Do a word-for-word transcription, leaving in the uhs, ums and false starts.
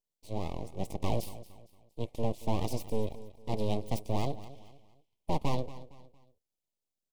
ciudades de nuestro país. Incluso asistí allí a un festival teatral